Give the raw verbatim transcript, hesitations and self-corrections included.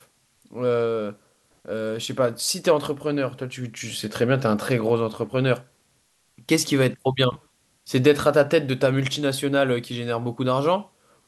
Euh, euh, je sais pas, si tu es entrepreneur, toi tu, tu sais très bien, tu es un très gros entrepreneur. Qu'est-ce qui va être trop bien? C'est d'être à ta tête de ta multinationale euh, qui génère beaucoup d'argent,